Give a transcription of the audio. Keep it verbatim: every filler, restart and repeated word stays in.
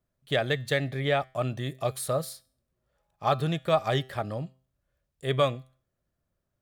କି Alexandria on the Oxus, ଆଧୁନିକ I Khanoum ଏବଂ